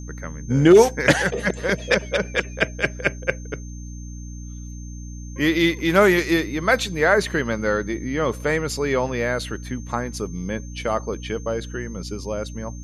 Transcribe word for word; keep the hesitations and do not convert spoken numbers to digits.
becoming this. Nope. you, you, you know, you, you mentioned the ice cream in there. You know, famously only asked for two pints of mint chocolate chip ice cream as his last meal.